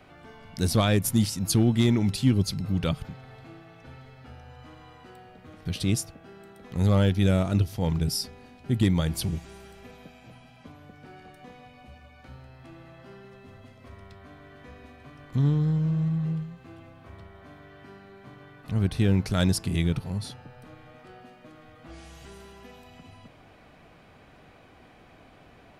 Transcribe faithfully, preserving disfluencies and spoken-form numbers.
Das war jetzt nicht in Zoo gehen, um Tiere zu begutachten. Verstehst? Das war halt wieder andere Form des... Wir gehen mal in Zoo. Hm. Da wird hier ein kleines Gehege draus.